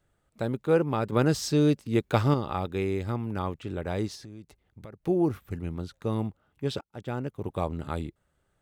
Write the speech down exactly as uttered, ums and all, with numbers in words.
تٔمہِ کٔر مادھونَس سۭتۍ 'یہ کہاں آ گئے ہم' ناوٕچہِ لڑایہِ سۭتۍ بھرپوٗر فِلمہِ منٛز کٲم، یۄسہٕ اچانک رُکاونہٕ آیہِ۔